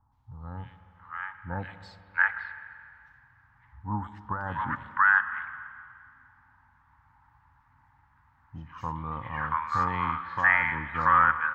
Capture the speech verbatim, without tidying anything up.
Alright. Alright. Next. Next. Ruth Bradley. Ruth Bradley. He's from the uh, same tribe as uh,